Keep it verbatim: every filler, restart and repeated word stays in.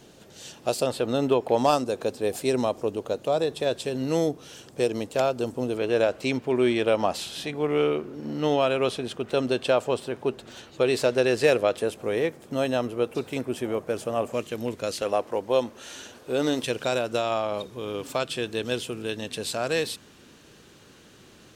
Asta însemnând o comandă către firma producătoare, ceea ce nu permitea din punct de vedere a timpului rămas. Sigur, nu are rost să discutăm de ce a fost trecut pe lista de rezervă acest proiect. Noi ne-am zbătut, inclusiv eu personal, foarte mult ca să-l aprobăm în încercarea de a face demersurile necesare.